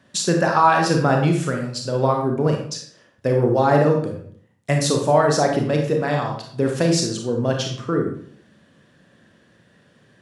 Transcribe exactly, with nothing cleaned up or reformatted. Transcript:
that the eyes of my new friends no longer blinked. They were wide open, and so far as I could make them out, their faces were much improved.